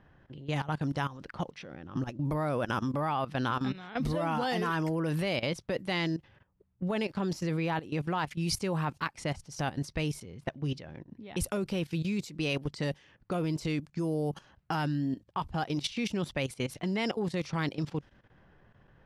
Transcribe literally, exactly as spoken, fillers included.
yeah, like I'm down with the culture and I'm like bro and I'm bruv and I'm, I'm bruh so and I'm all of this. But then when it comes to the reality of life, you still have access to certain spaces that we don't. Yeah. It's okay for you to be able to go into your um, upper institutional spaces and then also try and infiltrate